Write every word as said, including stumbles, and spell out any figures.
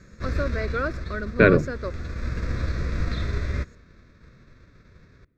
असो वेगळोच अणभव आसा तो.